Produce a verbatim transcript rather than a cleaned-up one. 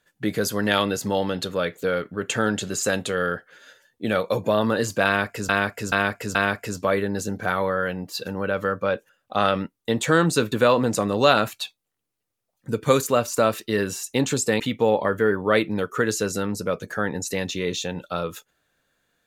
because we're now in this moment of like the return to the center. You know, Obama is back, is back, is back, is back, because Biden is in power and and whatever. But um, in terms of developments on the left, the post-left stuff is interesting. People are very right in their criticisms about the current instantiation of